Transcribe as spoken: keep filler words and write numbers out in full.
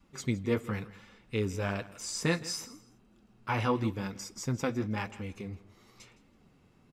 makes me different is that since I held events, since I did matchmaking,